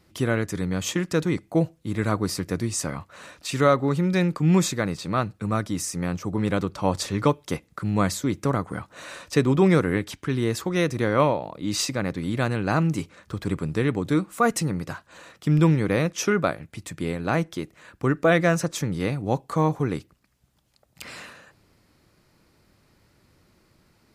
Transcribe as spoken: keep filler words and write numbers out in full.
기라를 들으며 쉴 때도 있고 일을 하고 있을 때도 있어요. 지루하고 힘든 근무 시간이지만 음악이 있으면 조금이라도 더 즐겁게 근무할 수 있더라고요. 제 노동요를 키플리에 소개해드려요. 이 시간에도 일하는 람디, 도토리분들 모두 파이팅입니다. 김동률의 출발, 비투비의 Like It, 볼빨간 사춘기의 워커홀릭.